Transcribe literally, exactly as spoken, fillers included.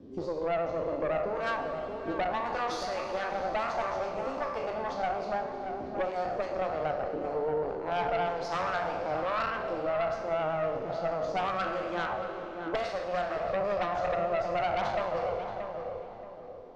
Situar de temperatura y parámetros eh, que vamos con los veinticinco que tenemos ahora mismo en el centro de la capital. Una gran ola de calor que ya hasta el pasado sábado, ayer ya desde el día de hoy vamos a ver la semana bastante